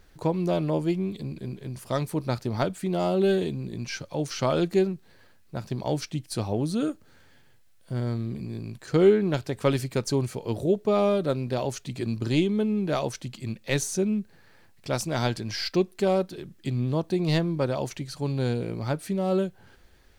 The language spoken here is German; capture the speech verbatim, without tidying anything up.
kommen da Norwegen in, in, in Frankfurt nach dem Halbfinale, in, in, auf Schalke nach dem Aufstieg zu Hause, ähm, in Köln nach der Qualifikation für Europa, dann der Aufstieg in Bremen, der Aufstieg in Essen, Klassenerhalt in Stuttgart, in Nottingham bei der Aufstiegsrunde im Halbfinale,